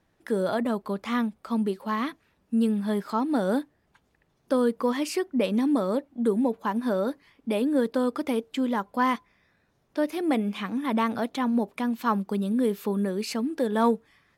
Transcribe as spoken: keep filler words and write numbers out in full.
Cửa ở đầu cầu thang không bị khóa, nhưng hơi khó mở. Tôi cố hết sức để nó mở đủ một khoảng hở để người tôi có thể chui lọt qua. Tôi thấy mình hẳn là đang ở trong một căn phòng của những người phụ nữ sống từ lâu.